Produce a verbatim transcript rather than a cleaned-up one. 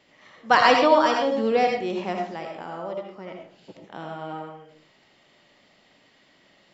But I know I know durian they have like uh what do you call that um